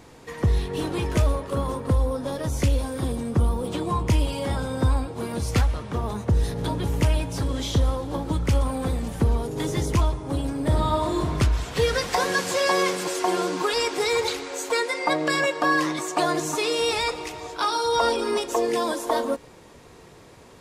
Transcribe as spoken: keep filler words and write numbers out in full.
Here we go, go, go, let us heal and grow. You won't be alone, we're unstoppable. Don't be afraid to show what we're going for. This is what we know. Here we come, my tears, still breathing. Standing up, everybody's gonna see it. Oh, all you need to know is that we're